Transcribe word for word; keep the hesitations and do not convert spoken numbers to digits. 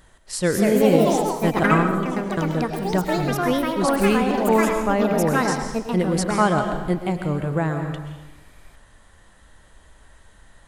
Certain it is that the omnipotent document was breathed forth by a voice, and it was caught up and echoed around.